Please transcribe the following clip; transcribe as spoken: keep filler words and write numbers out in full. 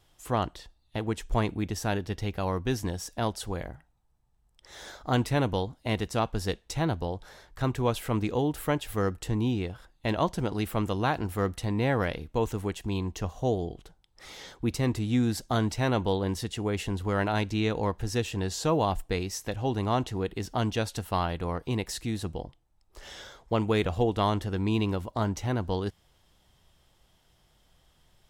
front, at which point we decided to take our business elsewhere. Untenable and its opposite tenable come to us from the old French verb tenir, and ultimately from the Latin verb tenere, both of which mean to hold. We tend to use untenable in situations where an idea or position is so off base that holding on to it is unjustified or inexcusable. One way to hold on to the meaning of untenable is